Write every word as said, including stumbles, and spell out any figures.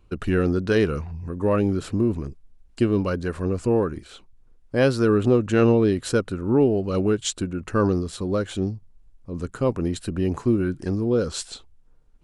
appear in the data regarding this movement given by different authorities, as there is no generally accepted rule by which to determine the selection of the companies to be included in the lists.